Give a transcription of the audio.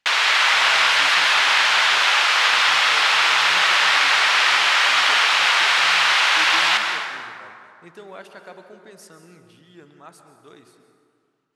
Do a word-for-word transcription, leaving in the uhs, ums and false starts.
Então eu acho que acaba compensando um dia, no máximo dois.